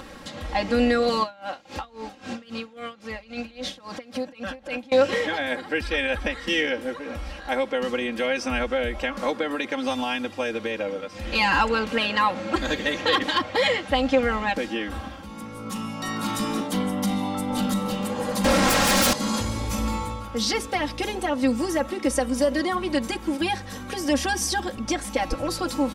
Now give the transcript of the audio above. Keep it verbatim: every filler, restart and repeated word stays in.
I don't know uh, how many words in English, so thank you, thank you, thank you. I appreciate it, thank you. I hope everybody enjoys, and I hope, I hope everybody comes online to play the beta with us. Yeah, I will play now. Okay, great. Thank you very much. Thank you. J'espère que l'interview vous a plu, que ça vous a donné envie de découvrir plus de choses sur Gears quatre. On se retrouve